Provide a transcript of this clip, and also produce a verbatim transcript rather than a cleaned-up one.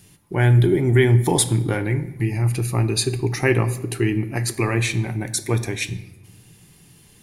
When doing reinforcement learning, we have to find a suitable trade-off between exploration and exploitation.